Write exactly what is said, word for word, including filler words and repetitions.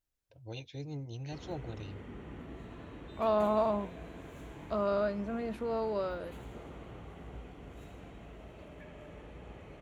我也觉得你应该做过的呀。哦，呃，你这么一说，我